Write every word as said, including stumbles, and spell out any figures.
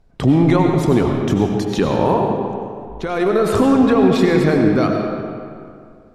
동경소녀 두 곡 듣죠. 자, 이번엔 서은정 씨의 사연입니다.